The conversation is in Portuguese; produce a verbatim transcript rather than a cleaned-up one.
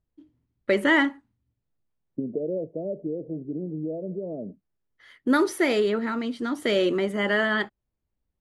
Pois é. Interessante, esses gringos vieram de onde? Não sei, eu realmente não sei, mas era.